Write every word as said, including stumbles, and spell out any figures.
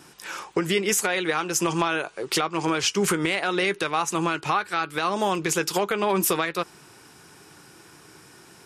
Und wir in Israel, wir haben das nochmal, ich glaube, noch einmal Stufe mehr erlebt. Da war es nochmal ein paar Grad wärmer und ein bisschen trockener und so weiter.